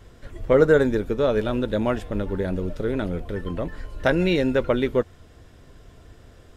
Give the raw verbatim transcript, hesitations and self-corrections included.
பழுதடைந்திருக்குதோ அதெல்லாம் வந்து டெமாலிஷ் பண்ணக்கூடிய அந்த உத்தரவை நாங்கள் விட்டிருக்கின்றோம். தண்ணி எந்த பள்ளிக்கூட